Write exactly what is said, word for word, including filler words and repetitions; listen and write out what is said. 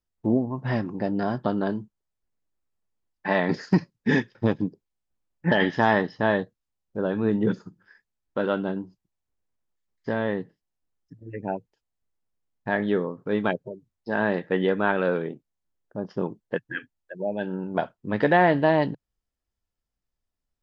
โอ้ก็แพงเหมือนกันนะตอนนั้นแพงแพงแพงใช่ใช่หลายหมื่นอยู่ไปตอนนั้นใช่ใช่ครับแพงอยู่ไปใหม่คนใช่ไปเยอะมากเลยก็สูงแต่แต่ว่ามันแบบมันก็ได้ได้